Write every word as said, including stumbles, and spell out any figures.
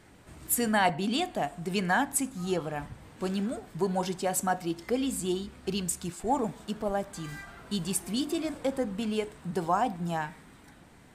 Цена билета двенадцать евро. По нему вы можете осмотреть Колизей, Римский форум и Палатин. И действителен этот билет два дня.